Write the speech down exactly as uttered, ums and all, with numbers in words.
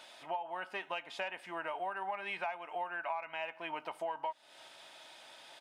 It's well worth it. Like I said, if you were to order one of these, I would order it automatically with the four bar.